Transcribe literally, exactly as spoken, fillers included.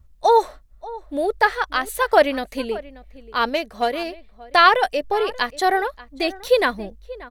ଓଃ, ମୁଁ ତାହା ଆଶା କରିନଥିଲି। ଆମେ ଘରେ ତା'ର ଏପରି ଆଚରଣ ଦେଖିନାହୁଁ।